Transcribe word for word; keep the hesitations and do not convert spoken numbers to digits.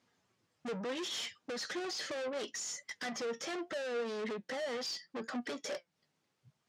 The bridge was closed for weeks until temporary repairs were completed.